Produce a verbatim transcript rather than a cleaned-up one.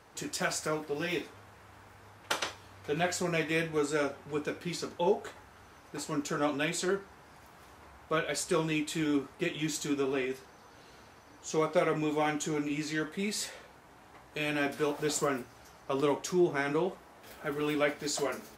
to test out the lathe. The next one I did was uh, with a piece of oak. This one turned out nicer, but I still need to get used to the lathe. So I thought I'd move on to an easier piece, and I built this one, a little tool handle. I really like this one.